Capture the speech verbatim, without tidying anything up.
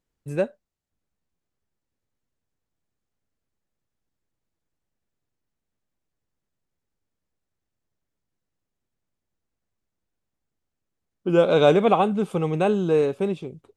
ده. ده غالبا عنده الفينومينال فينيشنج.